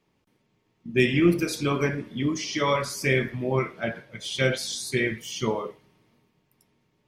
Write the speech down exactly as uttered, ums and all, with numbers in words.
They use the slogan "You sure save more at a SureSave store".